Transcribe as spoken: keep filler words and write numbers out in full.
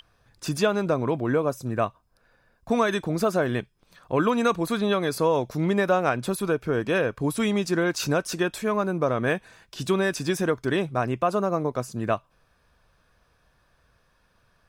지지하는 당으로 몰려갔습니다. 콩 아이디 공사사일 님, 언론이나 보수 진영에서 국민의당 안철수 대표에게 보수 이미지를 지나치게 투영하는 바람에 기존의 지지 세력들이 많이 빠져나간 것 같습니다.